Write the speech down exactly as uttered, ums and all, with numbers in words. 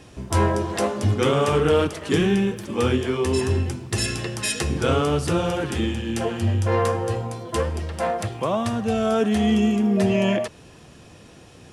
В городке твоем до зари подари мне